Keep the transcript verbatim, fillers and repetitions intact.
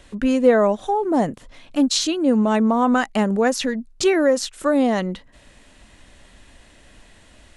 be there a whole month, and she knew my mama and was her dearest friend.